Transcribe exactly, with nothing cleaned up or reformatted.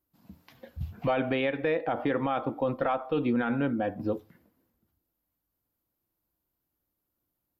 Valverde ha firmato un contratto di un anno e mezzo.